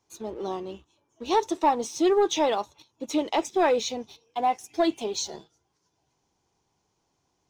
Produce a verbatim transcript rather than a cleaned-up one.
learning, we have to find a suitable trade-off between exploration and exploitation.